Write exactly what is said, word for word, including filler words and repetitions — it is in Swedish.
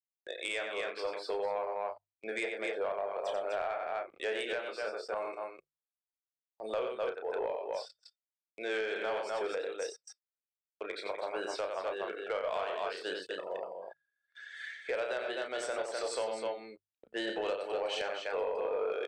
E M så nu vet man inte hur alla andra tränare är. Jag gillar ändå att han, han, han la upp lite på då. Nu när han var too late. Och liksom att han visar att han blir bra arg och sviken och hela den biten. Men sen också som, som vi båda två har känt och